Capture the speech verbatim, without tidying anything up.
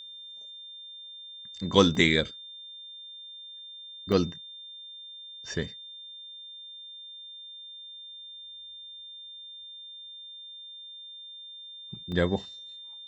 Gold Digger. Gold. Sí. Ya, pues.